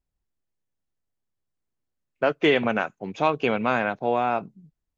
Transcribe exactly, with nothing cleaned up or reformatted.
แล้วเกมมันอ่ะผมชอบเกมมันมากนะเพราะว่า